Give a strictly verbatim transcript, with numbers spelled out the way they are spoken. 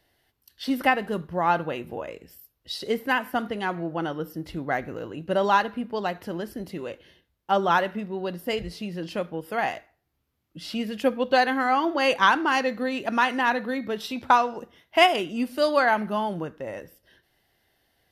she's got a good Broadway voice. It's not something I would want to listen to regularly, but a lot of people like to listen to it. A lot of people would say that she's a triple threat. She's a triple threat in her own way. I might agree. I might not agree, but she probably, hey, you feel where I'm going with this.